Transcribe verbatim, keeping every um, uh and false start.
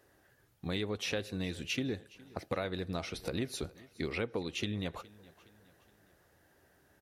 Мы его тщательно изучили, отправили в нашу столицу и уже получили необходимое.